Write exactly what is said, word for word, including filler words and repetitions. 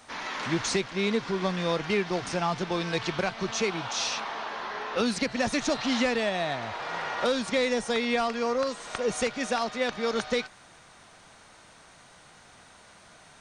Yüksekliğini kullanıyor bir doksan altı boyundaki Brakočević. Özge plase çok iyi yere. Özge ile sayıyı alıyoruz. sekiz altı yapıyoruz. Tek